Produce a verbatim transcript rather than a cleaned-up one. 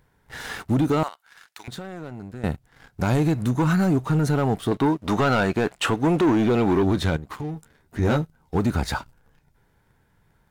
우리가 동창회 갔는데 나에게 누구 하나 욕하는 사람 없어도 누가 나에게 조금도 의견을 물어보지 않고 그냥 어디 가자.